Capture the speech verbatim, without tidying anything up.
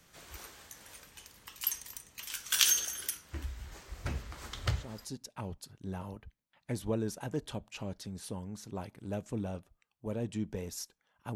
Shout It Out Loud, as well as other top charting songs like Love for Love, What I Do Best, I